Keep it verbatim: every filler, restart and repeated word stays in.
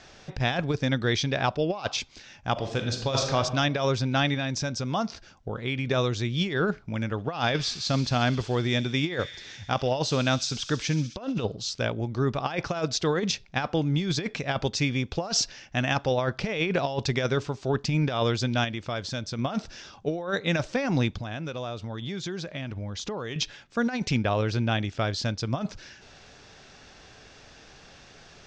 iPad with integration to Apple Watch. Apple Fitness Plus costs nine dollars and ninety-nine cents a month or eighty dollars a year when it arrives sometime before the end of the year. Apple also announced subscription bundles that will group iCloud storage, Apple Music, Apple T V Plus, and Apple Arcade all together for fourteen dollars and ninety-five cents a month, or in a family plan that allows more users and more storage for nineteen dollars and ninety-five cents a month.